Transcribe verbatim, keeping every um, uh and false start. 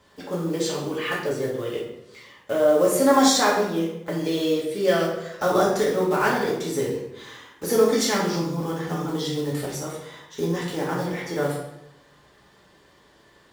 يكون ليش عم بقول حتى زياد وائل. أه والسينما الشعبيه اللي فيها اوقات تقلب على الابتذال، بس انه كل شيء عنده جمهوره، نحن ما مش جايين نتفلسف، جايين نحكي عن الاحتراف.